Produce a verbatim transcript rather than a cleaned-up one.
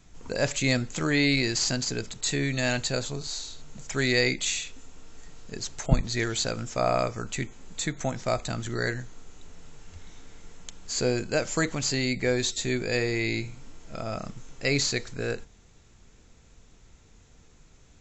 The F G M three is sensitive to two nanoteslas. The three H is zero point zero seven five or two point five times greater. So that frequency goes to a um, A S I C that